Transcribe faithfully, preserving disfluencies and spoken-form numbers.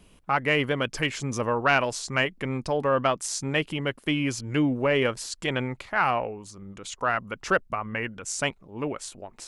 I gave imitations of a rattlesnake and told her about Snaky McPhee's new way of skinning cows and described the trip I made to Saint Louis once.